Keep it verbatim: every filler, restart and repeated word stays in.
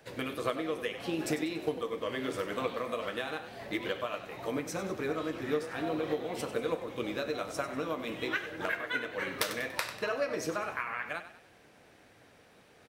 de nuestros amigos de King T V, junto con tu amigo el servidor El Perrón de la Mañana. Y prepárate, comenzando primeramente Dios, año nuevo, vamos a tener la oportunidad de lanzar nuevamente la página por internet. Te la voy a mencionar a